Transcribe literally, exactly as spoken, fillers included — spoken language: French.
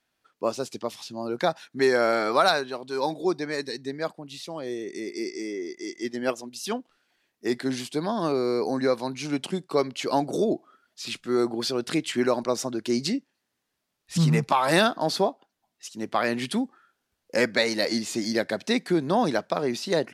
Bon, ça, c'était pas forcément le cas, mais euh, voilà, genre de, en gros, des, me- des meilleures conditions et, et, et, et, et des meilleures ambitions, et que justement, euh, on lui a vendu le truc comme tu, en gros, si je peux grossir le trait, tu es le remplaçant de K D, ce qui mm-hmm. n'est pas rien en soi, ce qui n'est pas rien du tout. Eh ben, il a, il, il a capté que non, il a pas réussi à être